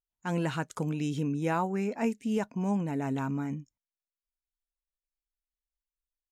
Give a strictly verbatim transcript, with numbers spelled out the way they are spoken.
Ang lahat kong lihim, Yahweh, ay tiyak mong nalalaman.